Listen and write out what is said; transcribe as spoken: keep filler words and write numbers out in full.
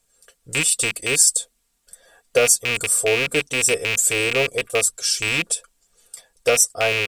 Wichtig ist, dass im Gefolge dieser Empfehlung etwas geschieht, das einen